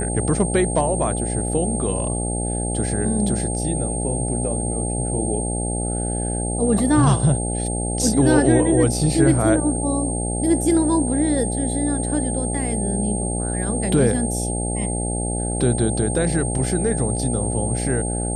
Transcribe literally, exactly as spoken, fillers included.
也不是说背包吧，就是风格，就是就是机能风，不知道你有没有听说过？哦，我知道，我知道，就是那个我其实还那个机能风，那个机能风不是就是身上超级多袋子的那种嘛，然后感觉像乞丐。对对对，但是不是那种机能风，是